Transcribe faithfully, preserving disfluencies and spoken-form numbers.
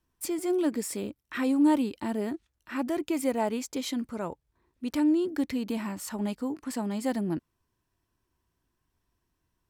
सिजों लोगोसे हायुंआरि आरो हादोर गेजेरारि स्टेशनफोराव बिथांनि गोथै देहा सावनायखौ फोसावनाय जादोंमोन।